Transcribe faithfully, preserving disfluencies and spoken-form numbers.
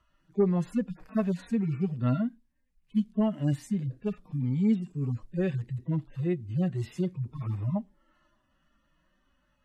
commençaient par traverser le Jourdain, quittant ainsi les terres promises où leur père était entré bien des siècles auparavant,